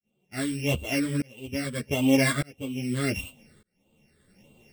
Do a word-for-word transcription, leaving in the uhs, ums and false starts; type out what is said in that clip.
أن يفعلون العبادة مراعاة للناس